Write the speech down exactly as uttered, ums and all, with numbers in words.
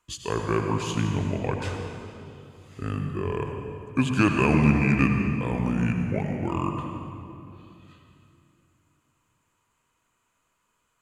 I've ever seen them watch. And uh, it was good. I only needed, I only needed one word.